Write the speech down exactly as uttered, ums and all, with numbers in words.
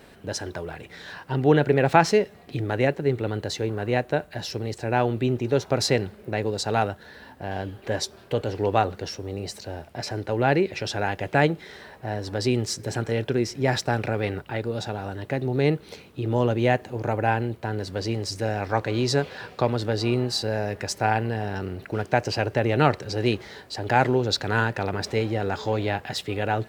de Santa Eulàlia. Amb una primera fase immediata, d'implementació immediata, es subministrarà un vint-i-dos per cent d'aigua desalada de totes global que es subministra a Santa Eulàlia. Això serà aquest any. Els veïns de Santa Gertrudis ja estan rebent aigua desalada en aquest moment i molt aviat ho rebran tant els veïns de Roca Llisa com els veïns que estan connectats a l'Artèria Nord, és a dir, Sant Carlos, Escanar, Calamastella, La Joia, Esfigueral,